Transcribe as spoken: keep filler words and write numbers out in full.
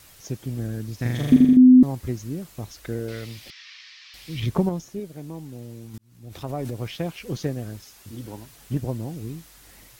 C'est une distinction en plaisir parce que j'ai commencé vraiment mon, mon travail de recherche au C N R S. Librement. Librement, oui.